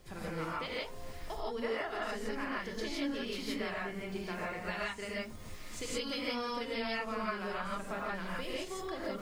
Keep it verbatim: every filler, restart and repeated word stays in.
fra virgolette, oppure attraverso il canale accendibile della vendita terrestre. Seguitemi inoltre con la nostra pagina Facebook